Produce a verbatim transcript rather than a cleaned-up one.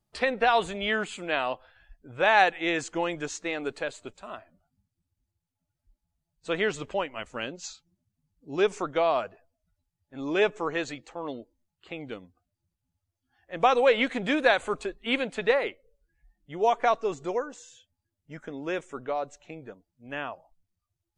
ten thousand years from now, that is going to stand the test of time. So here's the point, my friends. Live for God and live for His eternal kingdom. And by the way, you can do that for t- even today. You walk out those doors, you can live for God's kingdom now.